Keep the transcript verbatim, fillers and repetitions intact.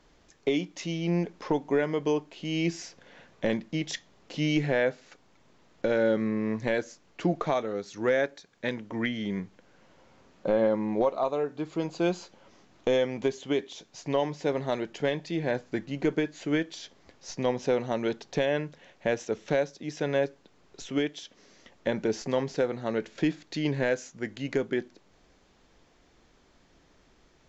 eighteen programmable keys, and each key have um, has two colors, red and green. Um, what other differences? Um, the switch, S N O M seven twenty has the gigabit switch, S N O M seven ten has the fast Ethernet switch, and the S N O M seven fifteen has the gigabit